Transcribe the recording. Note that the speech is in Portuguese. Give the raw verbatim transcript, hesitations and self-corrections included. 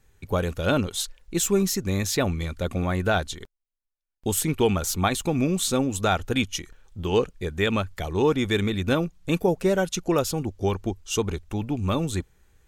e quarenta anos, e sua incidência aumenta com a idade. Os sintomas mais comuns são os da artrite, dor, edema, calor e vermelhidão em qualquer articulação do corpo, sobretudo mãos e